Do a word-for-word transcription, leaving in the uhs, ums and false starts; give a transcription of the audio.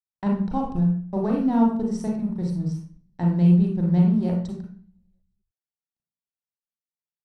And Papa, away now for the second Christmas, and maybe for many yet to come.